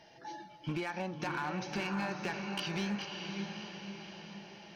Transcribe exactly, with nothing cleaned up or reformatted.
Während der Anfänge der Quink